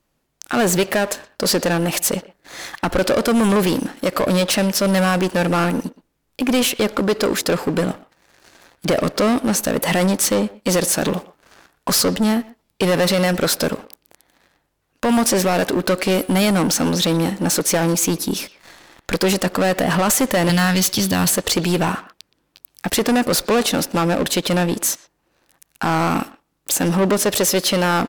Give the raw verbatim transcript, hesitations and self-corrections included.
Ale zvykat, to si teda nechci. A proto o tom mluvím, jako o něčem, co nemá být normální. I když jakoby to už trochu bylo. Jde o to nastavit hranici i zrcadlo. Osobně i ve veřejném prostoru. Pomoci zvládat útoky nejenom samozřejmě na sociálních sítích, protože takové té hlasité nenávisti zdá se přibývá. A přitom jako společnost máme určitě navíc. A jsem hluboce přesvědčená,